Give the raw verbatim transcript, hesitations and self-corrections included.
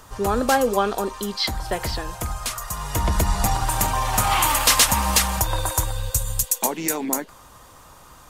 one by one on each section. Audio mic.